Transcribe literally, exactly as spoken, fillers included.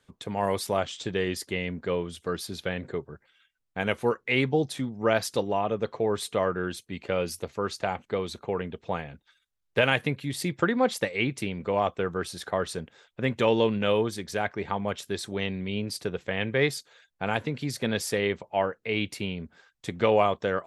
tomorrow slash today's game goes versus Vancouver. And if we're able to rest a lot of the core starters because the first half goes according to plan, then I think you see pretty much the A team go out there versus Carson. I think Dolo knows exactly how much this win means to the fan base. And I think he's going to save our A team to go out there